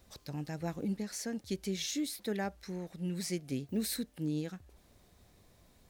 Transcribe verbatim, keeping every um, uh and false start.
Pourtant, d'avoir une personne qui était juste là pour nous aider, nous soutenir.